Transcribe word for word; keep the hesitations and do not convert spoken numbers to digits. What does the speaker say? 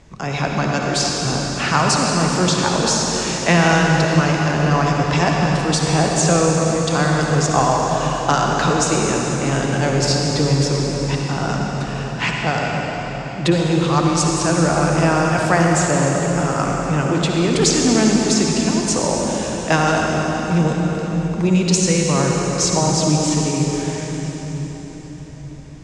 I had my mother's uh, house. It was my first house, and my uh, now I have a pet, my first pet. So retirement was all um, cozy, and, and I was doing some uh, uh, doing new hobbies, et cetera. And a friend said, um, you know, would you be interested in running for city council? Uh, you know, we need to save our small, sweet city.